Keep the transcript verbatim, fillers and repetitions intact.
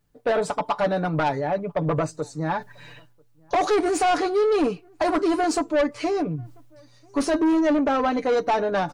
pero sa kapakanan ng bayan, yung pambabastos niya, okay din sa akin yun eh. I would even support him. Kung sabihin halimbawa ni Cayetano na,